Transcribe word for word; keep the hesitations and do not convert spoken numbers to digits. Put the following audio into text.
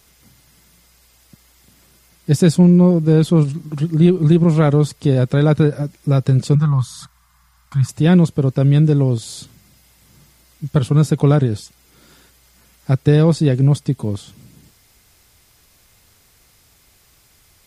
Este es uno de esos li- libros raros que atrae la, te- la atención de los cristianos, pero también de las personas seculares, ateos y agnósticos.